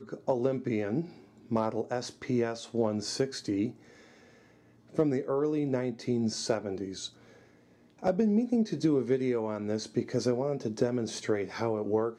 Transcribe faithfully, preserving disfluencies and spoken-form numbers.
Olympian, model S P S one sixty, from the early nineteen seventies. I've been meaning to do a video on this because I wanted to demonstrate how it works.